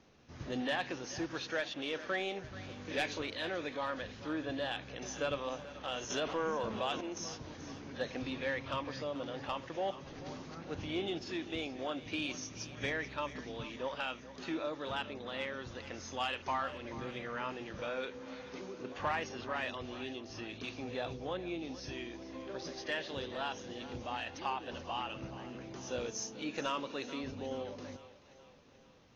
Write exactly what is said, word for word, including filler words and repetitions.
The neck is a super stretched neoprene. You actually enter the garment through the neck instead of a, a zipper or buttons that can be very cumbersome and uncomfortable. With the union suit being one piece, it's very comfortable. You don't have two overlapping layers that can slide apart when you're moving around in your boat. The price is right on the union suit. You can get one union suit for substantially less than you can buy a top and a bottom. So it's economically feasible.